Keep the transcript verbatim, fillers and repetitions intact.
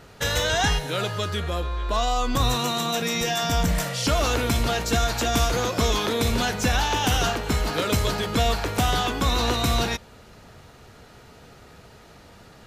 गणपति बप्पा मोरिया, शोर मचा चारों ओर मचा, गणपति बप्पा